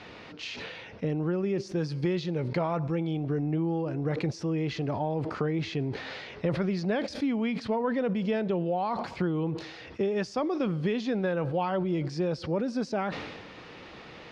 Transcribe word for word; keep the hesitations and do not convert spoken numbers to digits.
And really, it's this vision of God bringing renewal and reconciliation to all of creation. And for these next few weeks, what we're going to begin to walk through is some of the vision then of why we exist. What is this act?